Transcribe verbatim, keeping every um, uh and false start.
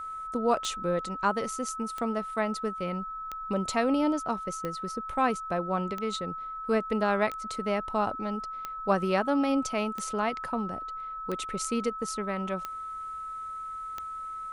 the watchword, and other assistance from their friends within, Montoni and his officers were surprised by one division, who had been directed to their apartment, while the other maintained the slight combat which preceded the surrender of